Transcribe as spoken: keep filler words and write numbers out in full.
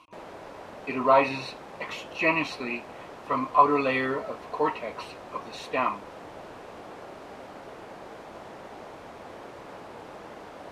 It arises exogenously from outer layer of cortex of the stem.